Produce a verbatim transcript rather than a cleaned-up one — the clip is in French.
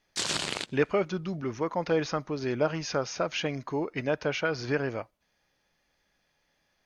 L'épreuve de double voit quant à elle s'imposer Larisa Savchenko et Natasha Zvereva.